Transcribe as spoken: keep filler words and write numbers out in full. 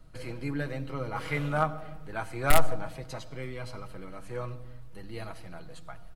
imprescindible dentro de la agenda de la ciudad en las fechas previas a la celebración del Día Nacional de España.